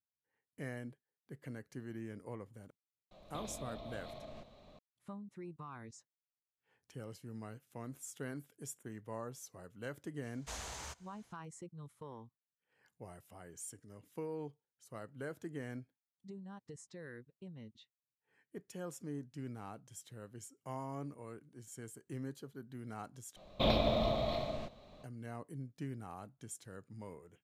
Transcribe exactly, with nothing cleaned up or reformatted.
and the connectivity and all of that. I'll swipe left. Phone three bars. Tells you my phone strength is three bars. Swipe left again. Wi-Fi signal full. Wi-Fi is signal full. Swipe left again. Do not disturb image. It tells me do not disturb is on, or it says the image of the do not disturb. I'm now in do not disturb mode.